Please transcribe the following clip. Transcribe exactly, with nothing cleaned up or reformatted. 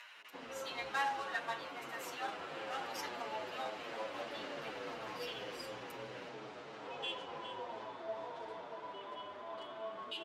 Sin embargo, la manifestación pronto se convirtió en un botín de tecnologías.